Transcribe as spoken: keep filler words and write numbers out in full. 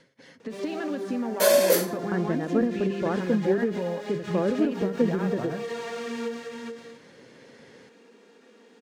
The statement would seem a wild one, but when one sees beauty become a variable, it dictates the odds.